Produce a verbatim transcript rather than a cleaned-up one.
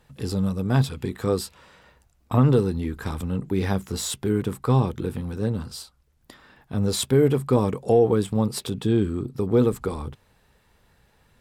is another matter, because under the new covenant we have the Spirit of God living within us. And the Spirit of God always wants to do the will of God.